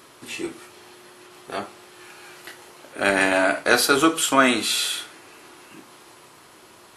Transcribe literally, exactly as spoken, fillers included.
Tipo, tá? É, essas opções